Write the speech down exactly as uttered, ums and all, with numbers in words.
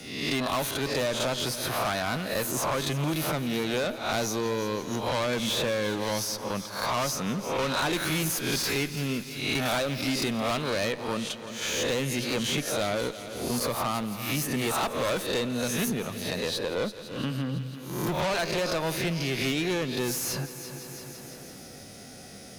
den Auftritt der Judges zu feiern. Es ist heute nur die Familie, also RuPaul, Michelle, Ross und Carson. Und alle Queens betreten in Reihe und Glied den Runway und stellen sich ihrem Schicksal, um zu erfahren, wie es denn jetzt abläuft, denn das wissen wir noch nicht an der Stelle. Mhm. RuPaul erklärt daraufhin die Regeln des